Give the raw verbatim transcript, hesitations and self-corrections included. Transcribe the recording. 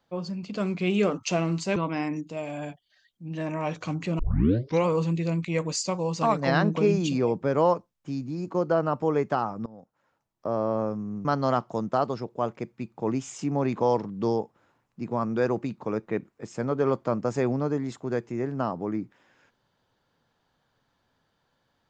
Avevo sentito anche io, cioè non seguamente in generale il campionato, però avevo sentito anche io questa cosa No, che neanche comunque vince. io, però ti dico da napoletano, ehm, mi hanno raccontato, c'ho qualche piccolissimo ricordo di quando ero piccolo e che essendo dell'ottantasei uno degli scudetti del Napoli,